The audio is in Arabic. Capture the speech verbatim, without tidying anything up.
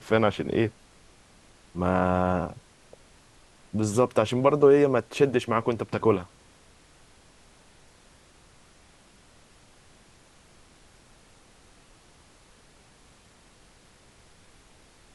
فين عشان ايه؟ ما بالظبط، عشان برضه ايه ما تشدش معاك وانت بتاكلها.